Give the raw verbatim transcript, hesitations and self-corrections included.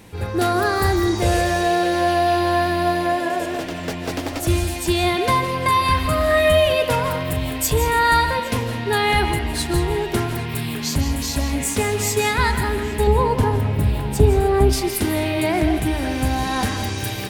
是醉人的